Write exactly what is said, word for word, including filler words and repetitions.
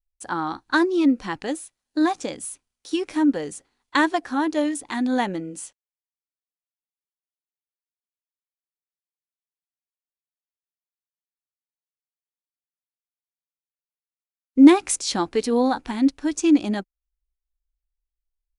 are onion, peppers, lettuce, cucumbers, avocados, and lemons. Next, chop it all up and put it in a